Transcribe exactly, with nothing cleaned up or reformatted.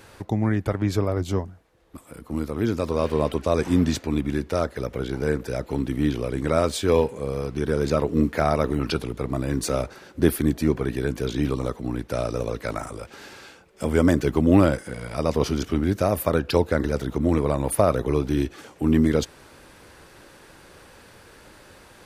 Il comune di Tarvisio e la regione. Il comune di Tarvisio è stato dato una totale indisponibilità che la Presidente ha condiviso, la ringrazio, eh, di realizzare un C A R A, quindi un centro di permanenza definitivo per i richiedenti asilo nella comunità della Valcanal. Ovviamente il comune eh, ha dato la sua disponibilità a fare ciò che anche gli altri comuni vorranno fare, quello di un'immigrazione